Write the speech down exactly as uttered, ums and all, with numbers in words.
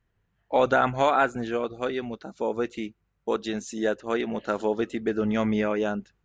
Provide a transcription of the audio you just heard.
آدمها از نژادهای متفاوتی با جنسیتهای متفاوتی به دنیا می آیند.